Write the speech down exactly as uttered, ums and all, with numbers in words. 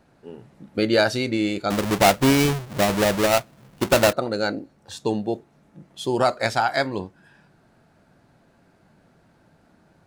mediasi di kantor bupati, bla bla bla. Kita datang dengan setumpuk surat S H M loh.